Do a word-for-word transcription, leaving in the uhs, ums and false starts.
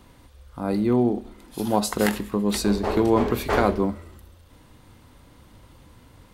Aí eu vou mostrar aqui para vocês aqui o amplificador.